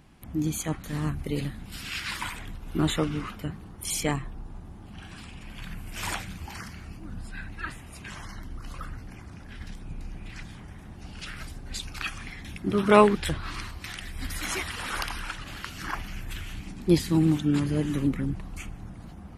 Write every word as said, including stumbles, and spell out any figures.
десятое апреля. Наша бухта вся. Доброе утро. Если его можно назвать добрым.